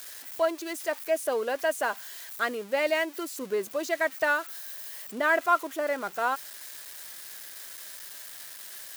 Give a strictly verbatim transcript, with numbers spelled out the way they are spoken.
पंचवीस टक्के सवलत आसा आनी वेल्यान तूं सुबेज पयशे काडटा? नाडपाक उठला रे म्हाका?